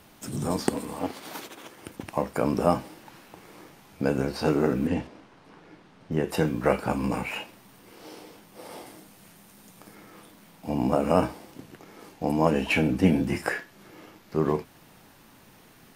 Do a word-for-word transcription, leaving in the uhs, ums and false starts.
Daha sonra arkamda medreselerini yetim bırakanlar, onlara, onlar için dimdik durup